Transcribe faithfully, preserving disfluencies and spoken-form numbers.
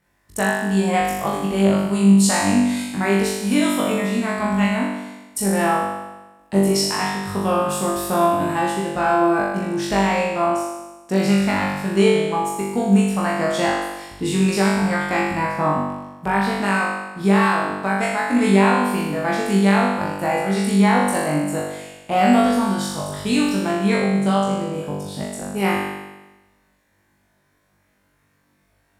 die je hebt, alle ideeën over hoe je moet zijn. En waar je dus heel veel energie naar kan brengen. Terwijl het is eigenlijk gewoon een soort van een huis willen bouwen in de woestijn. Want er zit geen eigen fundering, want dit komt niet vanuit jouzelf. Dus je moet zelf heel erg kijken naar van, waar zit nou jou? Waar, waar kunnen we jou vinden? Waar zitten jouw kwaliteiten? Waar zitten jouw talenten? En wat is dan de strategie of de manier om dat in de wereld te zetten? Ja.